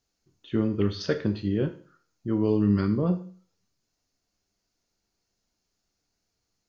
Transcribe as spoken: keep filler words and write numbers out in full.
during the second year, you will remember